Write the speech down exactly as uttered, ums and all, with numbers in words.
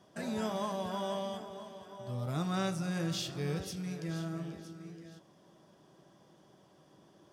دارم از عشقت میگم